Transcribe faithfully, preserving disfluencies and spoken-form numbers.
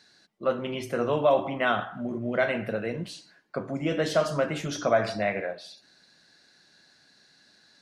L'administrador va opinar, murmurant entre dents, que podia deixar els mateixos cavalls negres.